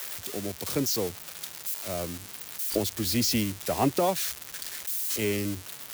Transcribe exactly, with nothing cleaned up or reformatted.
om op beginsel um, ons posisie te handhaaf en